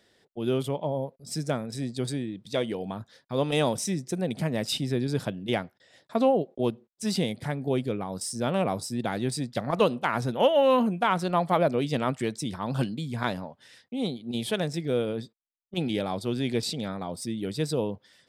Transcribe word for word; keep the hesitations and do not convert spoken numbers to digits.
我就说哦，师长是就是比较油吗？他说没有，是真的，你看起来气色就是很亮。他说 我, 我之前也看过一个老师啊，那个老师来就是讲话都很大声哦，很大声，然后发表很多意见，然后觉得自己好像很厉害哦。因为你虽然是一个命理的老师，是一个信仰的老师，有些时候